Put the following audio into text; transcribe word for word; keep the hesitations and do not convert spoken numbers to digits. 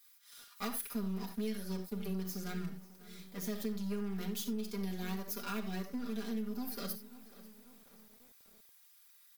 Oft kommen auch mehrere Probleme zusammen. Deshalb sind die jungen Menschen nicht in der Lage zu arbeiten oder eine Berufsausbildung